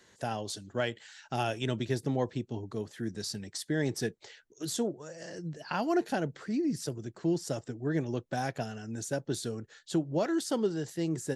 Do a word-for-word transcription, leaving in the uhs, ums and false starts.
thousand, right? Uh, you know, because the more people who go through this and experience it. So uh, I want to kind of preview some of the cool stuff that we're going to look back on on this episode. So what are some of the things that